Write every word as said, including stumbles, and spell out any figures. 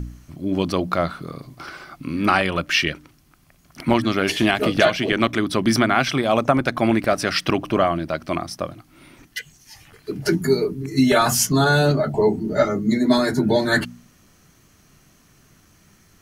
v úvodzovkách najlepšie. Možno, že ešte nejakých no, ďalších jednotlivcov by sme našli, ale tam je tá komunikácia štruktúrálne takto nastavená. Tak jasné, ako minimálne tu bol nejaký